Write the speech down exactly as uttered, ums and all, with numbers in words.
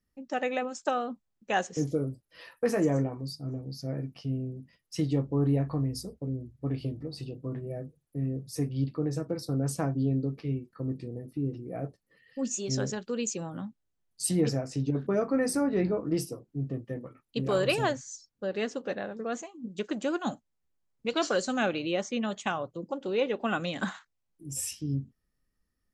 Entonces arreglemos todo. ¿Qué haces? Entonces, pues ahí hablamos, hablamos a ver que si yo podría con eso, por, por ejemplo, si yo podría eh, seguir con esa persona sabiendo que cometió una infidelidad. Uy, sí, eso va a eh, ser durísimo, ¿no? sí, o Y, sea, si yo puedo con eso, yo digo, listo, intentémoslo, y vamos a ver. podrías, podrías superar algo así. Yo, cre- yo no. Yo creo por eso me abriría así, no, chao, tú con tu vida, yo con la mía. Sí,